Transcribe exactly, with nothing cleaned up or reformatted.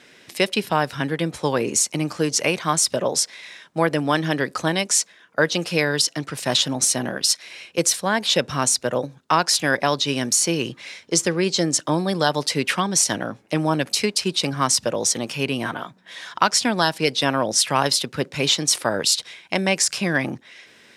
five thousand five hundred employees and includes eight hospitals, more than one hundred clinics, urgent cares, and professional centers. Its flagship hospital, Ochsner L G M C, is the region's only Level two trauma center and one of two teaching hospitals in Acadiana. Ochsner Lafayette General strives to put patients first and makes caring